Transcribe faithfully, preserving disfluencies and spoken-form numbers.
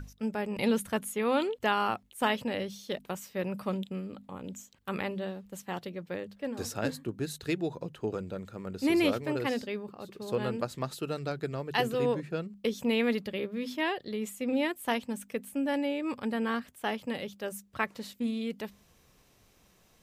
Und bei den Illustrationen, da zeichne ich etwas für den Kunden und am Ende das fertige Bild. Genau. Das heißt, du bist Drehbuchautorin, dann kann man das nee, so nee, sagen? Nee, ich bin keine Drehbuchautorin. Sondern was machst du dann da genau mit also, den Drehbüchern? Ich nehme die Drehbücher, lese sie mir, zeichne Skizzen daneben und danach zeichne ich das praktisch wie der